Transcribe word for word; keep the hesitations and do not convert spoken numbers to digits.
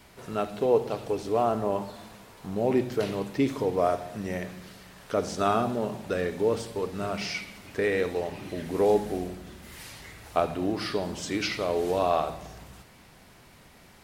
na to takozvano molitveno tihovanje kad znamo da je Gospod naš telom u grobu, a dušom sišao u ad.